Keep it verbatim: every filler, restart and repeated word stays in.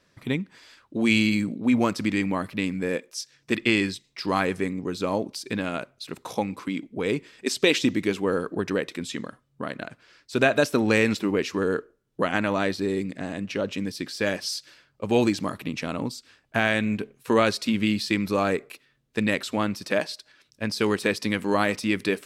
marketing. We we want to be doing marketing that that is driving results in a sort of concrete way, especially because we're we're direct to consumer right now. So that that's the lens through which we're we're analyzing and judging the success of all these marketing channels. And for us, T V seems like the next one to test. And so we're testing a variety of different